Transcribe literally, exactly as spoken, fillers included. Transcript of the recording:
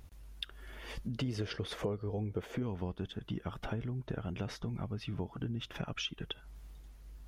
Diese Schlussfolgerung befürwortete die Erteilung der Entlastung, aber sie wurde nicht verabschiedet.